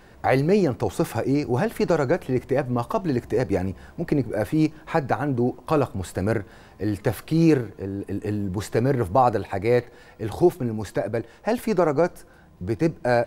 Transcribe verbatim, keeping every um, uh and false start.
علميا توصفها ايه؟ وهل في درجات للاكتئاب ما قبل الاكتئاب؟ يعني ممكن يبقى في حد عنده قلق مستمر، التفكير المستمر في بعض الحاجات، الخوف من المستقبل، هل في درجات بتبقى